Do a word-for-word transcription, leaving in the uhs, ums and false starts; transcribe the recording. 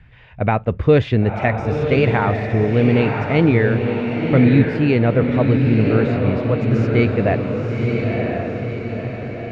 about the push in the Texas State House to eliminate tenure from U T and other public universities. What's the stake of that?